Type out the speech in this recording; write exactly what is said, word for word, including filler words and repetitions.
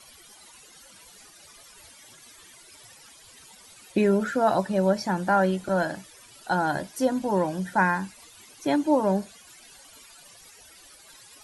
比如说 OK 我想到一个呃肩部绒发，肩部绒